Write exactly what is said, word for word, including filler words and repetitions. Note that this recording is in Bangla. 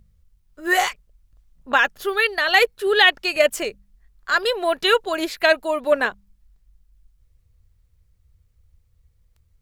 বাথরুমের নালায় চুল আটকে গেছে। আমি মোটেও পরিষ্কার করব না।